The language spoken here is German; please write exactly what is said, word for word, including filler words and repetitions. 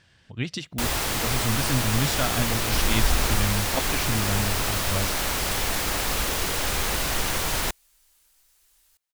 richtig gut, dass es so ein bisschen gemischter Eindruck entsteht zu dem optischen Design des Abenteuers.